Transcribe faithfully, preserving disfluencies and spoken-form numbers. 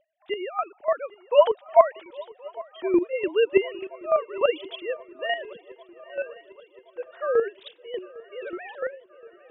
They are part of both parties to a live-in uh, relationship that uh, occurs in, in a marriage.